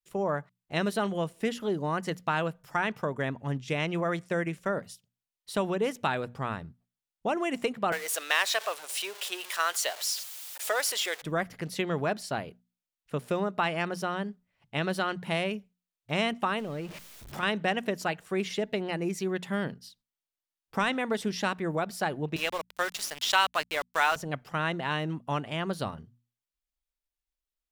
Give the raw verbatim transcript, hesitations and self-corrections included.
four, Amazon will officially launch its Buy with Prime program on January thirty-first. So what is Buy with Prime? One way to think about it is a mashup of a few key concepts. First is your direct-to-consumer website, Fulfillment by Amazon, Amazon Pay, and finally, Prime benefits like free shipping and easy returns. Prime members who shop your website will be able to purchase and shop like they are browsing a Prime item on Amazon.